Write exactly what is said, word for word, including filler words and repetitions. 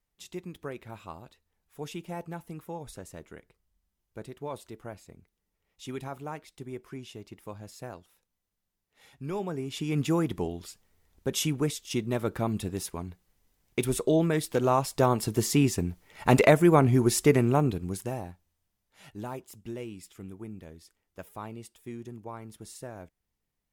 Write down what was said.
It didn't break her heart, for she cared nothing for Sir Cedric, but it was depressing. She would have liked to be appreciated for herself. Normally she enjoyed balls, but she wished she'd never come to this one. It was almost the last dance of the season, and everyone who was still in London was there. Lights blazed from the windows, the finest food and wines were served,